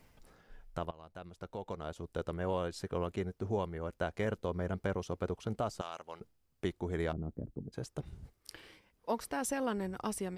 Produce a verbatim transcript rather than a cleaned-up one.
tavallaan tämmöistä kokonaisuutta, jota me ollaan kiinnitetty huomioon, että tämä kertoo meidän perusopetuksen tasa-arvon pikkuhiljaa nakertumisesta. Onko tämä sellainen asia,